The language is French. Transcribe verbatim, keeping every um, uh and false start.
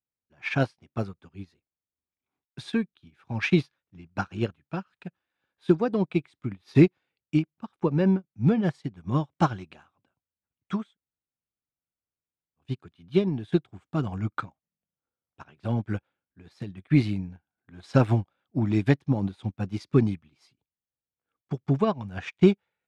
La chasse n'est pas autorisée. Ceux qui franchissent les barrières du parc se voient donc expulsés et parfois même menacés de mort par les gardes. Tous, leur vie quotidienne ne se trouve pas dans le camp. Par exemple, le sel de cuisine, le savon ou les vêtements ne sont pas disponibles ici. Pour pouvoir en acheter,